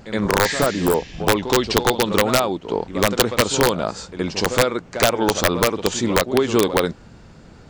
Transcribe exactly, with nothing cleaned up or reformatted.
En Rosario, volcó y chocó contra un auto. Iban tres personas. El chofer Carlos Alberto Silva Cuello, de cuarenta